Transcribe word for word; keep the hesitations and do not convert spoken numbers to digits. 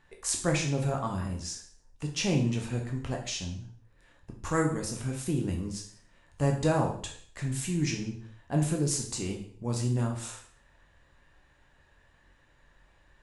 expression of her eyes, the change of her complexion, the progress of her feelings, their doubt, confusion, and felicity was enough.